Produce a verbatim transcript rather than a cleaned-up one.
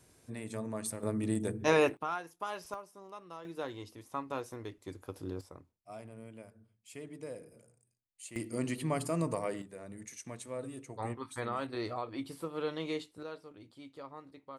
En heyecanlı maçlardan biriydi. Evet, Paris Paris Arsenal'dan daha güzel geçti. Biz tam tersini bekliyorduk, hatırlıyorsan. Aynen öyle. Şey bir de şey önceki maçtan da daha iyiydi. Hani üç üç maçı vardı ya çok Kanka büyük bir fenaydı. Abi iki sıfır öne geçtiler, sonra iki iki Handrik var.